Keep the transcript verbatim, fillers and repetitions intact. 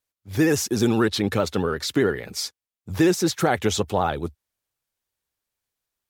This is enriching customer experience. This is Tractor Supply with